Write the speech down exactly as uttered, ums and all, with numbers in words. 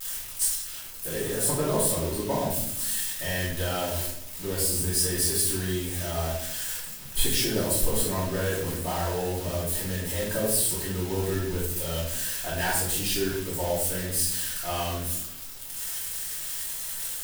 That's something else. It was a bomb. And uh, the rest, as they say, is history. Uh, picture that was posted on Reddit went viral of him in handcuffs, looking bewildered with uh, a NASA t-shirt of all things. Um,